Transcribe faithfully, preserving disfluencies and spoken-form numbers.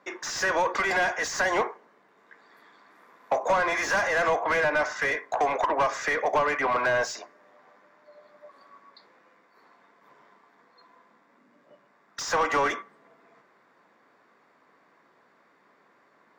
Sebo tulina essanyu okwaniriza era n'okubeera naffe ku mukulu gwaffe ogwa Radio Munansi. Sebo gy'oli?